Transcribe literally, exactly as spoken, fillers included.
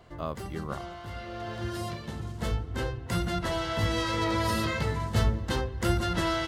of Iran.